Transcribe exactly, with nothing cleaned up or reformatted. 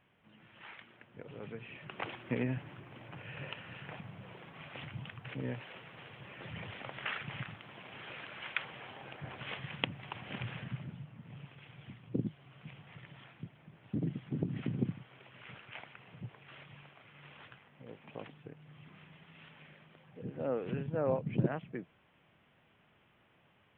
Got rubbish here. Here. Plastic. There's no, there's no option. It has to be